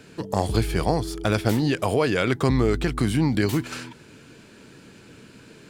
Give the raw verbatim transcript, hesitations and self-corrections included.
En référence à la famille royale, comme quelques-unes des rues